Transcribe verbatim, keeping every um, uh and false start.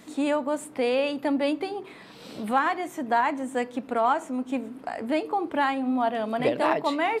que eu gostei. E também tem várias cidades aqui próximo que vem comprar em Umuarama, né? Verdade. Então o comércio